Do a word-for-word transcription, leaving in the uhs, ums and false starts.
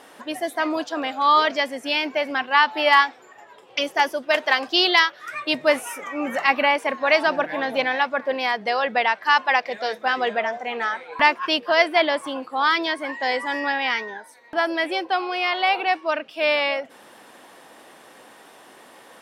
La pista está mucho mejor, ya se siente, es más rápida, está súper tranquila y pues agradecer por eso, porque nos dieron la oportunidad de volver acá para que todos puedan volver a entrenar. Practico desde los cinco años, entonces son nueve años. Me siento muy alegre porque